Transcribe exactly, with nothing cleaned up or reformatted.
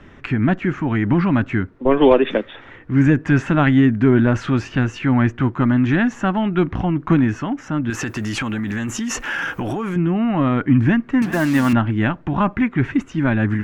Mathieu Fauré. Bonjour Mathieu. Bonjour Adéchat. Vous êtes salarié de l'association Estocom N G S. Avant de prendre connaissance hein, de cette édition deux mille vingt-six, revenons euh, une vingtaine d'années en arrière pour rappeler que le festival a vu